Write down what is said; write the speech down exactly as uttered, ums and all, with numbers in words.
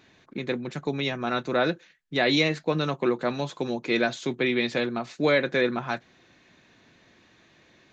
entre muchas comillas, más natural. Y ahí es cuando nos colocamos como que la supervivencia del más fuerte, del más